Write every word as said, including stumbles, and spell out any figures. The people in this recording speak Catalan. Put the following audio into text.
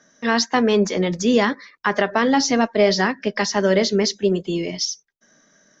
Gasta menys energia atrapant la seva presa que caçadores més primitives.